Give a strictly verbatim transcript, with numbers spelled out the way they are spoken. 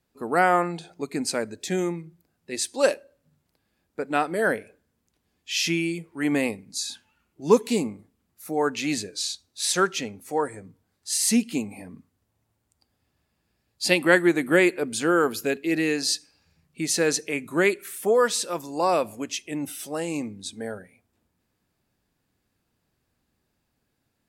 Look around, look inside the tomb. They split, but not Mary. She remains, looking for Jesus, searching for him, seeking him. Saint Gregory the Great observes that it is, he says, a great force of love which inflames Mary.